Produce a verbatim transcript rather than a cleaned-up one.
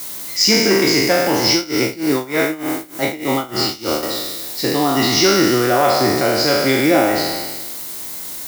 Siempre que se está en posición de gestión de gobierno hay que tomar decisiones. Se toman decisiones sobre la base de establecer prioridades.